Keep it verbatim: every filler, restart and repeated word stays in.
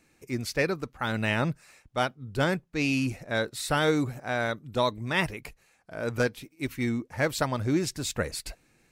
instead of the pronoun, but don't be uh, so uh, dogmatic uh, that if you have someone who is distressed,